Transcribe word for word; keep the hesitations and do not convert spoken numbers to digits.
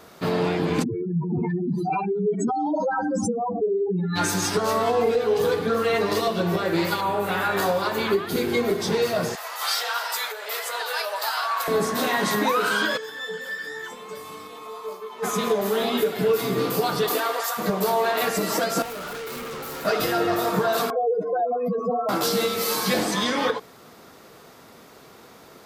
Nice and strong, little liquor and loving, baby, all night long. I need a kick in the chest. Shot to the head, a little high. It's Nashville shit. See the ring, the putty, watch it down with some Corona and some sex on the beat. A yellow umbrella, always on my cheek, just you and